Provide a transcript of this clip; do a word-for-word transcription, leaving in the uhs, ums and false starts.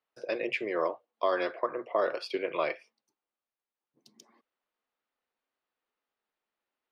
and intramural are an important part of student life.